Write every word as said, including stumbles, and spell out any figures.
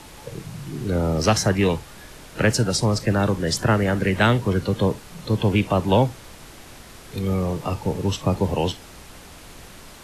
zasadil predseda Slovenskej národnej strany Andrej Danko, že toto, toto vypadlo ako Rusko ako hrozba.